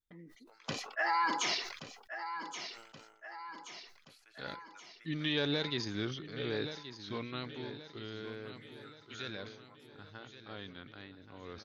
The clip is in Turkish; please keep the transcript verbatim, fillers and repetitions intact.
Ya, ünlü yerler gezilir. Ünlü evet. Yerler gezilir. Sonra bu e, müzeler. Aha, aynen aynen orası.